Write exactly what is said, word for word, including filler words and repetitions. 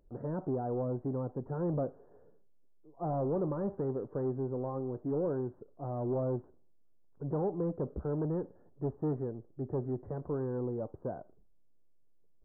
happy I was, you know, at the time. But uh, one of my favorite phrases, along with yours, uh, was, "Don't make a permanent decision because you're temporarily upset."